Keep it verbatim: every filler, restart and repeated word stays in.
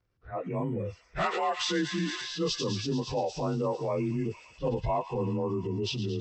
Pat Young with Pat Lock Safety Systems. Give him a call. Find out why you need a tub of popcorn in order to listen to